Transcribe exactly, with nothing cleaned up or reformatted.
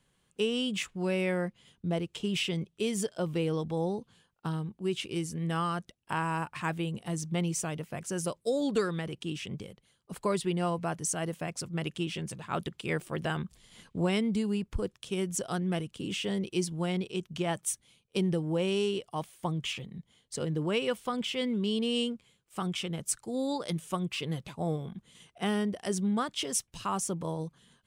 age where medication is available, um, which is not uh, having as many side effects as the older medication did. Of course, we know about the side effects of medications and how to care for them. When do we put kids on medication is when it gets in the way of function. So in the way of function, meaning function at school and function at home. And as much as possible,